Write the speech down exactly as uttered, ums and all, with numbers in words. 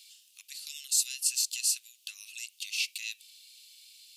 abychom na své cestě sebou táhli těžké